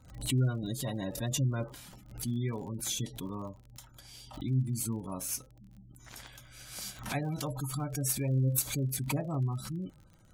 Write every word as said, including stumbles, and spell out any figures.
Ich würde eigentlich eine Adventure Map, die ihr uns schickt oder irgendwie sowas. Einer hat auch gefragt, dass wir ein Let's Play Together machen.